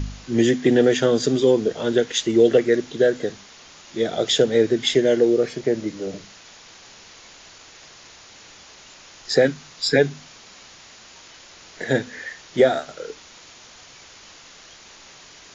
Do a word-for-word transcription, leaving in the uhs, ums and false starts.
müzik dinleme şansımız olmuyor. Ancak işte yolda gelip giderken veya akşam evde bir şeylerle uğraşırken dinliyorum. Sen sen ya